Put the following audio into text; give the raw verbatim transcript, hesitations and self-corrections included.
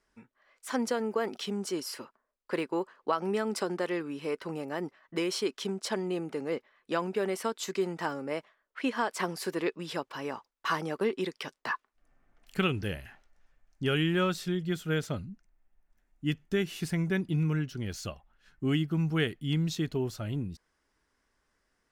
선전관 김지수, 그리고 왕명 전달을 위해 동행한 내시 김천림 등을 영변에서 죽인 다음에 휘하 장수들을 위협하여 반역을 일으켰다. 그런데 연려실기술에선 이때 희생된 인물 중에서 의금부의 임시도사인